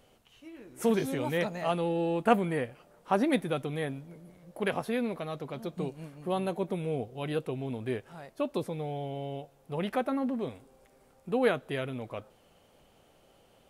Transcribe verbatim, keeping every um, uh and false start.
そうですよね。ねあの多分ね初めてだとねこれ走れるのかなとかちょっと不安なこともおありだと思うので、はい、ちょっとその乗り方の部分どうやってやるのか